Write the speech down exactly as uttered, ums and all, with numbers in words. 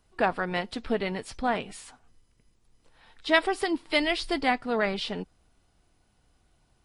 government to put in its place. Jefferson finished the Declaration